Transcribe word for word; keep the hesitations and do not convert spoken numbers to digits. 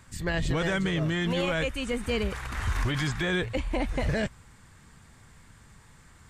Smashing. What that mean? Me and, me you and fifty just did it. We just did it.